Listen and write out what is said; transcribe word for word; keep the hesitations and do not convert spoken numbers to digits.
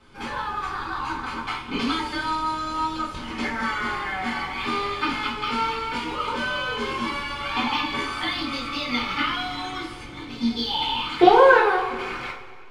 Scientist in the house. Yeah.